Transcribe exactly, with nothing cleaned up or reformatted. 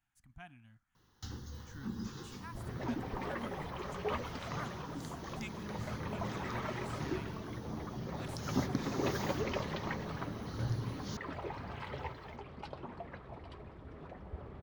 his competitor. True. She has to. That's part of it. Take those